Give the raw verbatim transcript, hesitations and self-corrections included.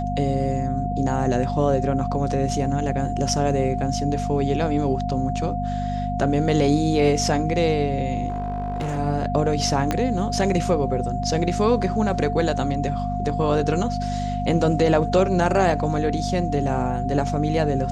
Eh, y nada, la de Juego de Tronos, como te decía, ¿no? La, can- la saga de Canción de Fuego y Hielo a mí me gustó mucho. También me leí eh, Sangre, era Oro y Sangre, ¿no? Sangre y Fuego, perdón. Sangre y Fuego, que es una precuela también de, de Juego de Tronos, en donde el autor narra como el origen de la, de la familia de los